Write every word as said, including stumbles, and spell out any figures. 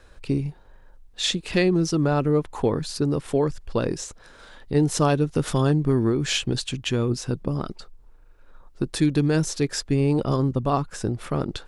She came as a matter of course in the fourth place, inside of the fine barouche Mister Joes had bought, the two domestics being on the box in front.